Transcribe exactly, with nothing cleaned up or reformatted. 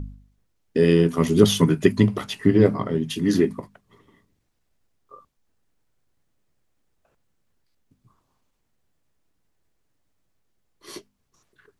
Et enfin, je veux dire, ce sont des techniques particulières à utiliser, quoi.